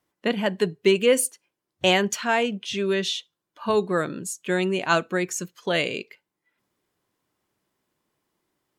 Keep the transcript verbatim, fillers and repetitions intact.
that had the biggest anti-Jewish pogroms during the outbreaks of plague.